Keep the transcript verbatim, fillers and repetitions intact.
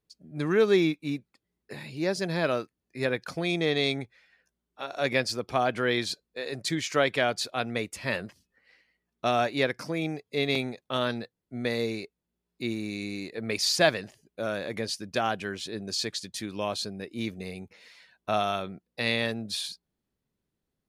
really he he hasn't had a he had a clean inning uh, against the Padres and two strikeouts on May tenth. Uh, he had a clean inning on May uh, May seventh uh, against the Dodgers in the six to two loss in the evening, um, and